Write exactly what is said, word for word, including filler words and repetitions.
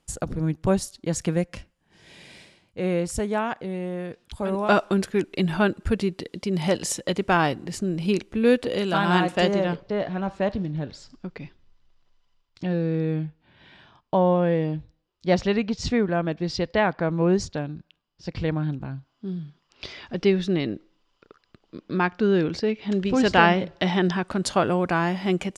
og på mit bryst. Jeg skal væk. Øh, så jeg øh, prøver... Og undskyld, en hånd på dit, din hals, er det bare sådan helt blødt, eller nej, har han fat i dig? Det, han har fat i min hals. Okay. Øh, og øh, jeg er slet ikke i tvivl om, at hvis jeg der gør modstand, så klemmer han bare. Mm. Og det er jo sådan en magtudøvelse, ikke? Han viser dig, at han har kontrol over dig. Han kan